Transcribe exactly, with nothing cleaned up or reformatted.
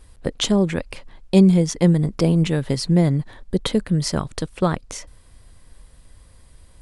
But Cheldric, in his imminent danger of his men, betook himself to flight.